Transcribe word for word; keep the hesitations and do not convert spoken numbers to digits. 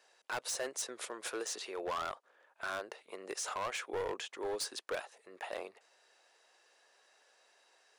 absents him from felicity a while, and in this harsh world draws his breath in pain.